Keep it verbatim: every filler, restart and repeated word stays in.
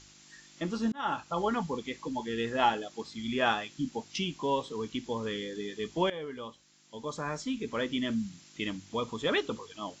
Entonces nada, está bueno porque es como que les da la posibilidad a equipos chicos o equipos de, de, de pueblos o cosas así que por ahí tienen, tienen buen funcionamiento, porque no,